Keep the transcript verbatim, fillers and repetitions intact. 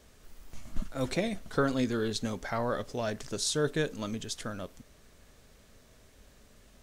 Okay, currently there is no power applied to the circuit. Let me just turn up